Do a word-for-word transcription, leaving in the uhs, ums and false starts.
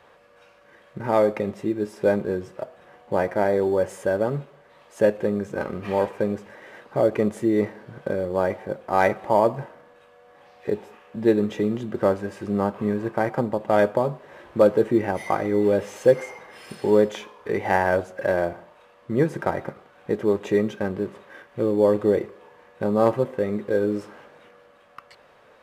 How you can see this trend is like i O S seven settings and more things. How you can see uh, like uh, iPod, it didn't change because this is not music icon but iPod. But if you have i O S six, which has a music icon, it will change and it will work great. Another thing is